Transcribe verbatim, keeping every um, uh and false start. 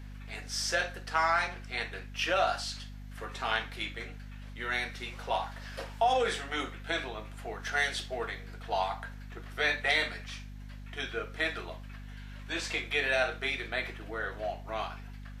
and set the time and adjust for timekeeping your antique clock. Always remove the pendulum before transporting the clock to prevent damage to the pendulum. This can get it out of beat and make it to where it won't run.